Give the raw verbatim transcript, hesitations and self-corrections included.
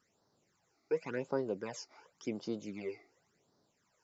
Where can I find the best Kimchi Jjigae